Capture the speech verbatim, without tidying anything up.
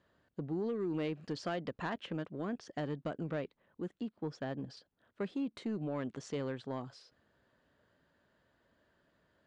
The Boolooroo may decide to patch him at once, added Button-Bright, with equal sadness, for he too mourned the sailor's loss.